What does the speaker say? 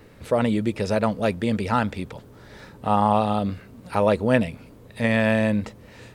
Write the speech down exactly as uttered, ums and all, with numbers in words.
in front of you because I don't like being behind people. Um, I like winning. And